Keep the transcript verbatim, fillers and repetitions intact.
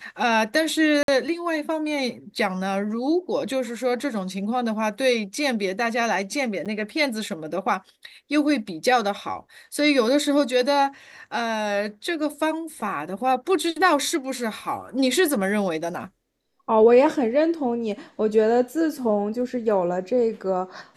呃，但是另外一方面讲呢，如果就是说这种情况的话，对鉴别大家来鉴别那个骗子什么的话，又会比较的好。所以有的时候觉得，呃，这个方法的话，不知道是不是好，你是怎么认为的呢？哦，我也很认同你。我觉得自从就是有了这个